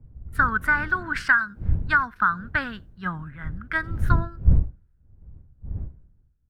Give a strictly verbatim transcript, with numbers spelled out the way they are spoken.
走在路上要防备有人跟踪。